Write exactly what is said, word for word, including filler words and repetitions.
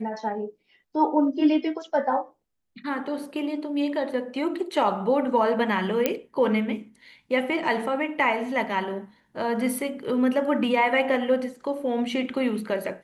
करना चाहिए, तो उनके लिए तो कुछ बताओ। हाँ, तो उसके लिए तुम ये कर सकती हो कि चॉकबोर्ड वॉल बना लो एक कोने में, या फिर अल्फाबेट टाइल्स लगा लो, अ, जिससे अ, मतलब वो डीआईवाई कर लो, जिसको फोम शीट को यूज कर सकते